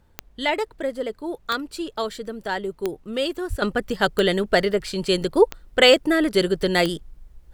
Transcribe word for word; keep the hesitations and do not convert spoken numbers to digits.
లడఖ్ ప్రజలకు అమ్చి ఔషధం తాలూకు మేధో సంపత్తి హక్కులను పరిరక్షించేందుకు ప్రయత్నాలు జరుగుతున్నాయి.